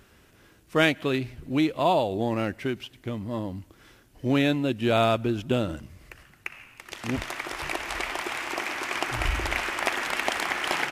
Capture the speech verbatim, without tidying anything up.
Frankly, we all want our troops to come home when the job is done.